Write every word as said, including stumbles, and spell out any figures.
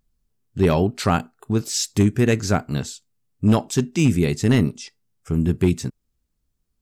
The old track with stupid exactness, not to deviate an inch from the beaten.